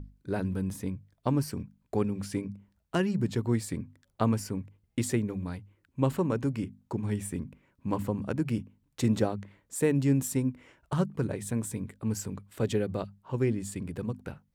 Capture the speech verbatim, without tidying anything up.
ꯂꯥꯟꯕꯟꯁꯤꯡ ꯑꯃꯁꯨꯡ ꯀꯣꯅꯨꯡꯁꯤꯡ, ꯑꯔꯤꯕ ꯖꯒꯣꯏꯁꯤꯡ ꯑꯃꯁꯨꯡ ꯏꯁꯩ ꯅꯣꯡꯃꯥꯏ, ꯃꯐꯝ ꯑꯗꯨꯒꯤ ꯀꯨꯝꯍꯩꯁꯤꯡ, ꯃꯐꯝ ꯑꯗꯨꯒꯤ ꯆꯤꯟꯖꯥꯛ, ꯁꯦꯟ ꯗ꯭ꯌꯨꯟꯁꯤꯡ, ꯑꯍꯛꯄ ꯂꯥꯏꯁꯪꯁꯤꯡ ꯑꯃꯁꯨꯡ ꯐꯖꯔꯕ ꯍꯚꯦꯂꯤꯁꯤꯡꯒꯤꯗꯃꯛꯇ꯫